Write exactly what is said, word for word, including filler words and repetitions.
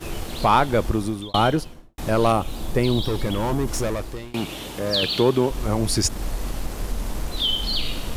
paga para os usuários, ela tem um tokenomics, ela tem é, todo é um sistema